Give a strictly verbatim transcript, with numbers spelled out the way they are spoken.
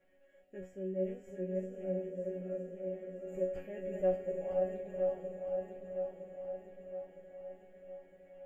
Le soleil se lève, c'est très bizarre pour moi.